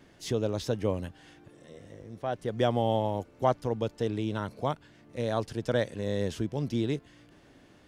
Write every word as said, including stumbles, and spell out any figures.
della stagione. Eh, infatti abbiamo quattro battelli in acqua e altri tre eh, sui pontili.